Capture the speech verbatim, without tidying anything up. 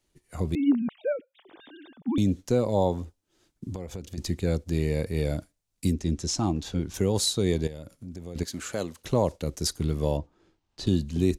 har vi inte av bara för att vi tycker att det är inte intressant. För, för oss så är det, det var liksom självklart att det skulle vara tydligt